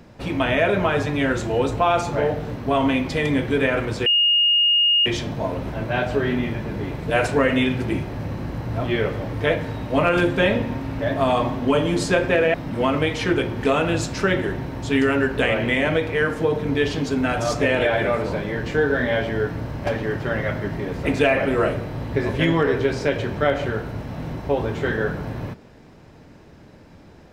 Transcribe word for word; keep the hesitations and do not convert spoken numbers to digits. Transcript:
Keep my atomizing air as low as possible right. while maintaining a good atomization quality. And that's where you needed to be. That's where I needed to be. Yep. Beautiful. Okay. One other thing. Okay. Um, when you set that, you want to make sure the gun is triggered, so you're under dynamic right. airflow conditions and not okay, static. Yeah, I noticed that you're triggering as you're as you're turning up your P S I. Exactly right. Because right. okay. if you were to just set your pressure, pull the trigger.